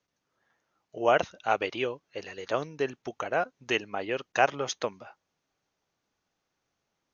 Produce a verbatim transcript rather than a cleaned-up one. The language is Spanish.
Ward averió el alerón del Pucará del mayor Carlos Tomba.